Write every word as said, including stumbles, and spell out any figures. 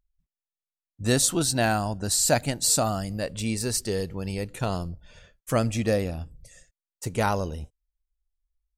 This was now the second sign that Jesus did when he had come from Judea to Galilee.